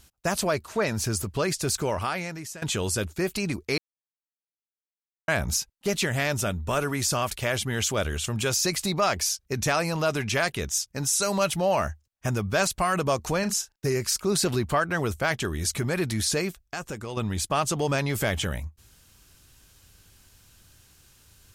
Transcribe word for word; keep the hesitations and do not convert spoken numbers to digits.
That's why Quince is the place to score high-end essentials at fifty to eighty percent. Get your hands on buttery soft cashmere sweaters from just sixty bucks, Italian leather jackets, and so much more. And the best part about Quince, they exclusively partner with factories committed to safe, ethical, and responsible manufacturing.